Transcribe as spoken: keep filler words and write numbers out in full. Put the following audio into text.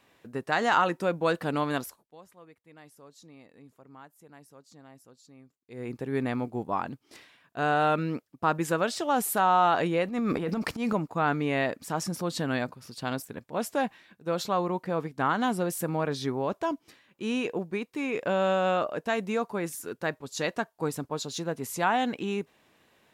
detalja, ali to je boljka novinarskog posla, uvijek ti najsočnije informacije, najsočnije, najsočnije intervjue ne mogu van. Um, pa bi završila sa jednim, jednom knjigom koja mi je sasvim slučajno, iako slučajnosti ne postoje, došla u ruke ovih dana, zove se More života. I u biti uh, taj dio, koji, taj početak koji sam počela čitati je sjajan i